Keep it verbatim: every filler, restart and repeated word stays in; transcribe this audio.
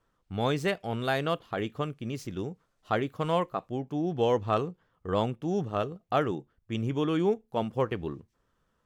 মই যে অনলাইনত শাড়ীখন কিনিছিলোঁ শাড়ীখনৰ কাপোৰটোও বৰ ভাল ৰংটোও ভাল আৰু পিন্ধিবলৈও কমফৰ্টেবল